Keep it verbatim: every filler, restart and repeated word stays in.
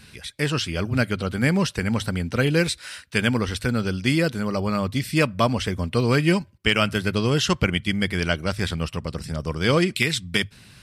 Eso sí, alguna que otra tenemos, tenemos también trailers, tenemos los estrenos del día, tenemos la buena noticia, vamos a ir con todo ello, pero antes de todo eso, permitidme que dé las gracias a nuestro patrocinador de hoy, que es B P.